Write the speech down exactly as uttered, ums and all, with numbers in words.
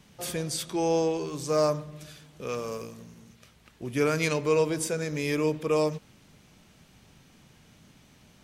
Finsko za uh, udělení Nobelovy ceny míru pro